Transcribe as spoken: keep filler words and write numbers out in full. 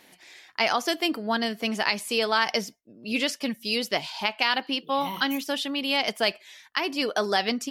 I also think one of the things that I see a lot is you just confuse the heck out of people yes. on your social media. It's like, I do eleven